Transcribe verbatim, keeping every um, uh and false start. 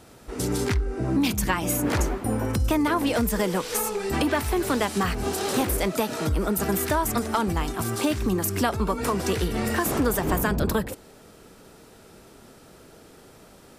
Mitreißend. Genau wie unsere Looks. Über fünfhundert Marken. Jetzt entdecken in unseren Stores und online auf peek Bindestrich cloppenburg punkt de. Kostenloser Versand und Rückführung.